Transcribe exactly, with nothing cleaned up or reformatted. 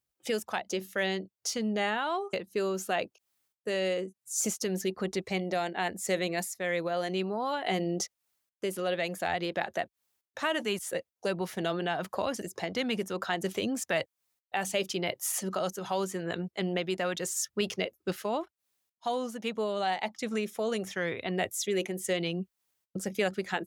feels quite different to now. It feels like the systems we could depend on aren't serving us very well anymore. And there's a lot of anxiety about that. Part of these global phenomena, of course, it's pandemic, it's all kinds of things, but our safety nets have got lots of holes in them, and maybe they were just weak nets before. Holes that people are actively falling through, and that's really concerning. So I feel like we can't